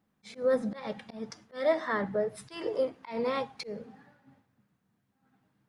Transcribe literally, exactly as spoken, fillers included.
She was back at Pearl Harbor, still inactive.